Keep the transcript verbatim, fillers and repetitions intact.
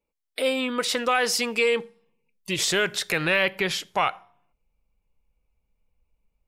em merchandising, em t-shirts, canecas, pá.